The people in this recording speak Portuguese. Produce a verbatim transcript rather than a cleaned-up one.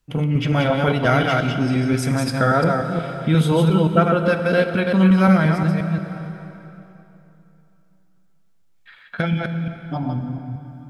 de maior qualidade, que inclusive vai ser mais caro, e os outros dá para até para economizar mais, né? Cara,